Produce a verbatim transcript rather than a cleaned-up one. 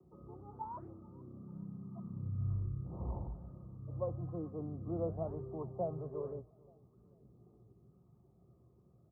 My conclusion, Bruno's having four standards already.